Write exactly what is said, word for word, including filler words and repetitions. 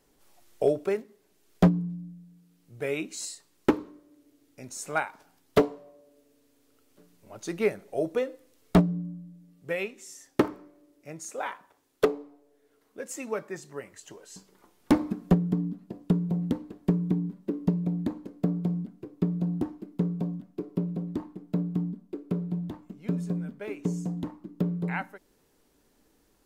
Open, bass, and slap. Once again, open, bass, and slap. Let's see what this brings to us. Using the bass, African.